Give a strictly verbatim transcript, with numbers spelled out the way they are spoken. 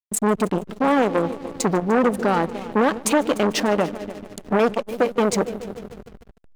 need to be pliable to the Word of God, not take it and try to make it fit into